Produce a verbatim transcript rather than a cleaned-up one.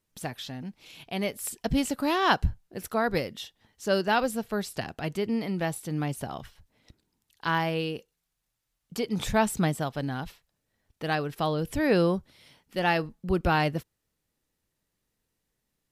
section, and it's a piece of crap. It's garbage. So that was the first step. I didn't invest in myself. I didn't trust myself enough that I would follow through, that I would buy the